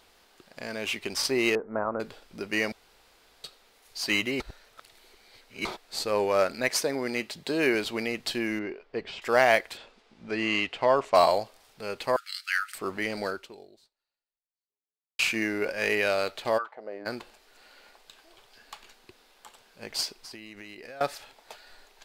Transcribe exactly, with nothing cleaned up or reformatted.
And as you can see, it mounted the VMware C D. So uh, next thing we need to do is we need to extract the tar file, the tar there for VMware Tools. Issue a uh, tar command, X C V F,